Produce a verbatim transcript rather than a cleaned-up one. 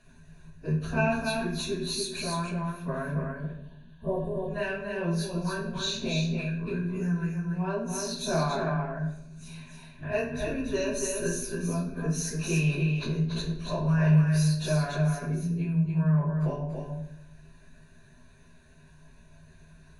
The clouds were too strong for her. Now there was one chink, revealing one star. And through this, the smoke escaped into the line of stars innumerable.